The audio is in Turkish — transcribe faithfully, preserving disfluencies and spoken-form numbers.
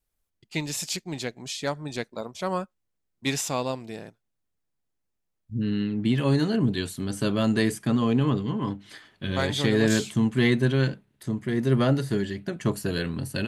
İkincisi çıkmayacakmış, yapmayacaklarmış ama biri sağlamdı yani. Hmm, bir oynanır mı diyorsun? Mesela ben Days Gone'ı oynamadım ama e, Bence şeyleri oynanır. Tomb Raider'ı Tomb Raider'ı ben de söyleyecektim. Çok severim mesela.